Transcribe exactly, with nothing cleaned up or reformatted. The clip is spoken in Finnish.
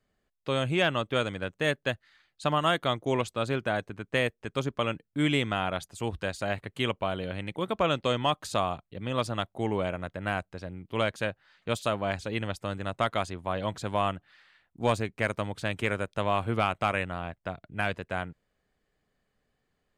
toi on hienoa työtä, mitä te teette. Samaan aikaan kuulostaa siltä, että te teette tosi paljon ylimääräistä suhteessa ehkä kilpailijoihin. Niin kuinka paljon toi maksaa ja millaisena kulueränä te näette sen? Tuleeko se jossain vaiheessa investointina takaisin vai onko se vaan vuosikertomukseen kirjoitettavaa hyvää tarinaa, että näytetään?